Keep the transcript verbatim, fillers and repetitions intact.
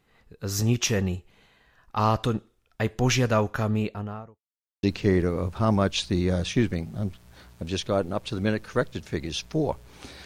zničení. A to aj požiadavkami a nárokmi. Indicator of how much the, uh, excuse me, I'm, I've just gotten up to the minute corrected figures, four.